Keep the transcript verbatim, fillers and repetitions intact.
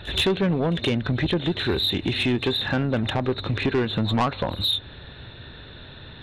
Children won't gain computer literacy if you just hand them tablets, computers, and smartphones.